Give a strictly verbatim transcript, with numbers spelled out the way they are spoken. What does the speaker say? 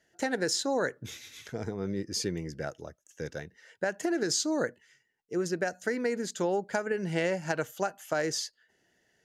ten of us saw it. I'm assuming he's about like thirteen. About ten of us saw it. It was about three meters tall, covered in hair, had a flat face,